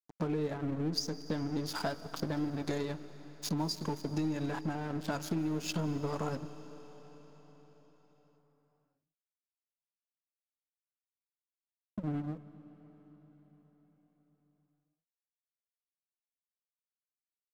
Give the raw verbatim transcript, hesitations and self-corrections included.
ليه يعني، ونفسك تعمل ايه في حياتك في الأيام اللي جاية في مصر وفي الدنيا اللي احنا مش عارفين ايه وشها من ظهرها دي؟ مم.